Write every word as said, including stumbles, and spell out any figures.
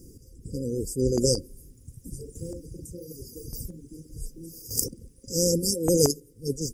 It's really good. Uh, not really. They just